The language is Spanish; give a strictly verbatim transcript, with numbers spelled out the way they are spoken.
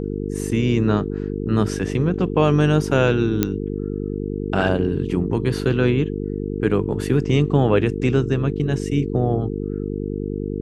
Sí, no, no sé si me he topado al menos al, al Jumbo que suelo ir, pero como si pues tienen como varios estilos de máquinas así, como